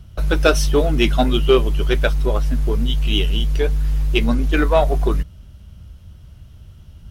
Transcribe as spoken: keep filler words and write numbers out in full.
L'interprétation des grandes œuvres du répertoire symphonique lyrique est mondialement reconnue.